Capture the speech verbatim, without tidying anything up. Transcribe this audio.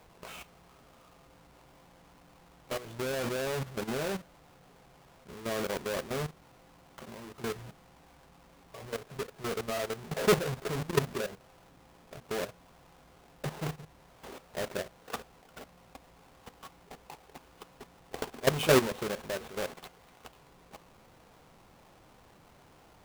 That was there, there, and there. Line it up right now. I'm going to get through it about and come again. That's the way. Okay. I'll just show you what's in it, basically.